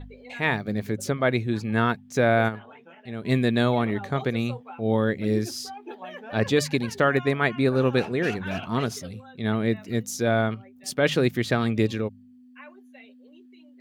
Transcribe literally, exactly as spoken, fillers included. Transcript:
have. And if it's somebody who's not, uh, you know, in the know on your company or is uh, just getting started, they might be a little bit leery of that. Honestly, you know, it, it's um, especially if you're selling digital